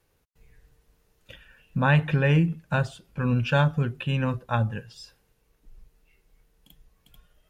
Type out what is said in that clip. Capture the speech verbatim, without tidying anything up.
Mike Leigh ha pronunciato il keynote address.